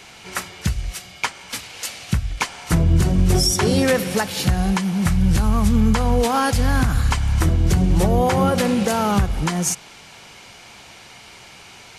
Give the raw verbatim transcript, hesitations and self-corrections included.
See reflections on the water, more than darkness.